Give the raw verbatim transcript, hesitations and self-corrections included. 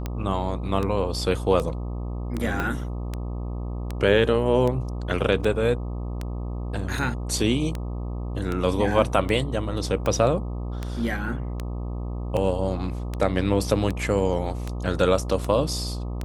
No, no los he jugado. Ya. Pero el Red Dead, em, Ajá. sí. el- Los God of Ya. War también, ya me los he pasado. Ya. O también me gusta mucho el The Last of Us.